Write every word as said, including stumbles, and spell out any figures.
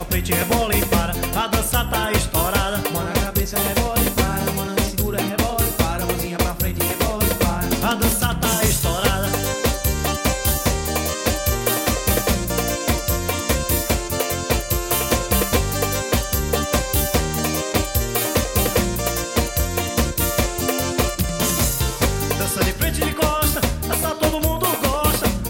O pretinho rebola e para, a dança tá estourada. Mão na cabeça, rebola e para, mão na cintura, rebola e para, mãozinha pra frente, rebola e para, a dança tá estourada. Dança de frente e de costa, essa todo mundo gosta.